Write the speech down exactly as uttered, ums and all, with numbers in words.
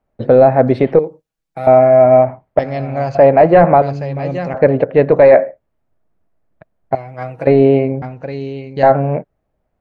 Setelah habis itu uh, pengen ngerasain aja malam malam terakhir di Jogja itu kayak uh, ngangkring ngangkring yang